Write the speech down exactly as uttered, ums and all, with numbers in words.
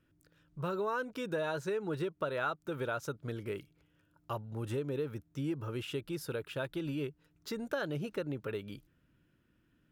भगवान की दया से मुझे पर्याप्त विरासत मिल गई। अब मुझे मेरे वित्तीय भविष्य की सुरक्षा के लिए चिंता नहीं करनी पड़ेगी।